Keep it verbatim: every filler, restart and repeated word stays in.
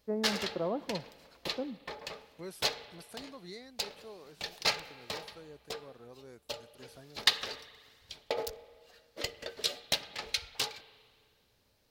¿Qué hay en tu trabajo? ¿Qué tal? Pues me está yendo bien, de hecho es un trabajo que me gusta, ya tengo alrededor de, de tres años.